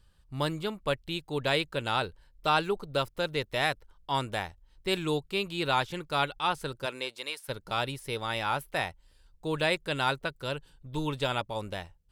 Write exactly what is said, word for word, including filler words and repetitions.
मंजमपट्टी कोडाईकनाल तालुक दफ्तर दे तैह्‌त औंदा ऐ ते लोकें गी राशन कार्ड हासल करने जनेही सरकारी सेवाएं आस्तै कोडाईकनाल तक्कर दूर जाना पौंदा ऐ।